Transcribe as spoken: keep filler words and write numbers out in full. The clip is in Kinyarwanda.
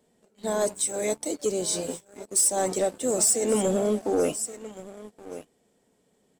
ntacyo yategereje mu gusangira byose n'umuhungu we.